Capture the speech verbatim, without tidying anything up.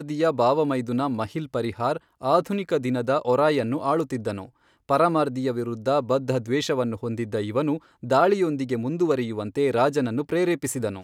ದಿಯ ಭಾವಮೈದುನ ಮಹಿಲ್ ಪರಿಹಾರ್ ಆಧುನಿಕ ದಿನದ ಒರಾಯ್ ನ್ನು ಆಳುತ್ತಿದ್ದನು, ಪರಮಾರ್ದಿಯ ವಿರುದ್ಧ ಬದ್ಧ ದ್ವೇಷವನ್ನು ಹೊಂದಿದ್ದ ಇವನು ದಾಳಿಯೊಂದಿಗೆ ಮುಂದುವರಿಯುವಂತೆ ರಾಜನನ್ನು ಪ್ರೇರೇಪಿಸಿದನು.